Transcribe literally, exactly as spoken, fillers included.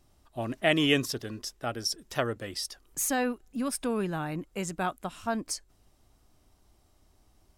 on any incident that is terror-based. So your storyline is about the hunt